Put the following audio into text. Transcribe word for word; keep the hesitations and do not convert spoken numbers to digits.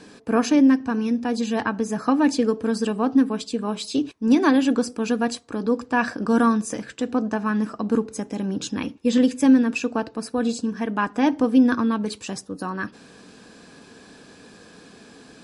Proszę jednak pamiętać, że aby zachować jego prozdrowotne właściwości, nie należy go spożywać w produktach gorących czy poddawanych obróbce termicznej. Jeżeli chcemy na przykład posłodzić nim herbatę, powinna ona być przestudzona.